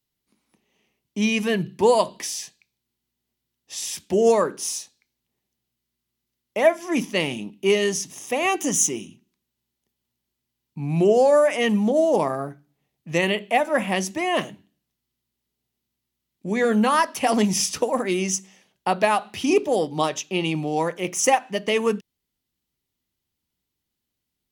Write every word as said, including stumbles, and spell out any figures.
even books, sports, everything is fantasy more and more than it ever has been. We're not telling stories about people much anymore, except that they would